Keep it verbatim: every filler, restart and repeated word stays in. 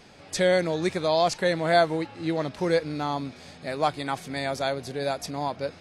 turn or lick of the ice cream or however you want to put it. And um, yeah, lucky enough for me, I was able to do that tonight. But